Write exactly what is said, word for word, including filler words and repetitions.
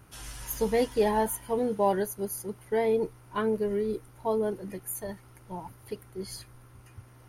Slovakia has common borders with Ukraine, Hungary, Poland and Czechoslovakia.